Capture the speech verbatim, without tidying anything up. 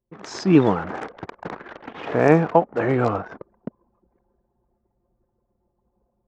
Let's see one. Okay. Oh, there he goes.